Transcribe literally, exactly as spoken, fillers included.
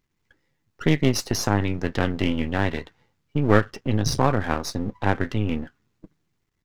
Previous to signing the Dundee United, he worked in a slaughterhouse in Aberdeen.